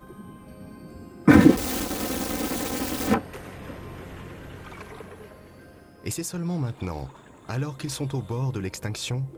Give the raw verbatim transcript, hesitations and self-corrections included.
Et c'est seulement maintenant, alors qu'ils sont au bord de l'extinction,